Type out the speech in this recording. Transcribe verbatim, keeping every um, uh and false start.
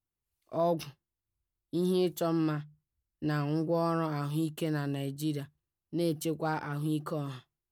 ọgwụ, ihe ịchọ mma na ngwaọrụ ahụike na Naịjirịa na-echekwa ahụike ọha.